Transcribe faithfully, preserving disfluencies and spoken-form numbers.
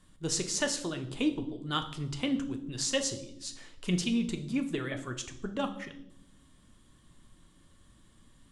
The successful and capable, not content with necessities, continue to give their efforts to production.